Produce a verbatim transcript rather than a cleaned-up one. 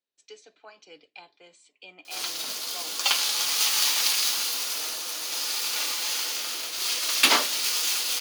Disappointed at this inanimate bolt.